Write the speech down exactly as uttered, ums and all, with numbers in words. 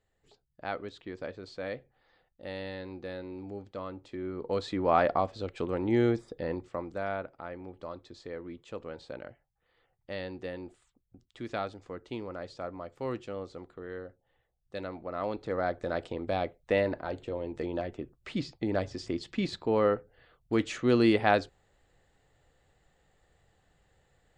at-risk youth, I should say, and then moved on to O C Y, Office of Children and Youth, and from that I moved on to Sarah Reed Children's Center. And then two thousand fourteen, when I started my forward journalism career, then I'm, when I went to Iraq, then I came back, then I joined the United Peace, the United States Peace Corps, which really has